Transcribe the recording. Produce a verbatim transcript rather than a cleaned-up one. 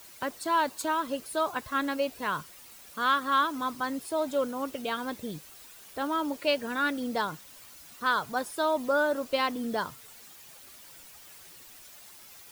अच्छा अच्छा हिकु सौ अठानवे थिया। हा हा मां पंज सौ जो नोट ॾियांव थी। तव्हां मूंखे घणा ॾींदा? हा ॿ सौ ॿ रुपया ॾींदा।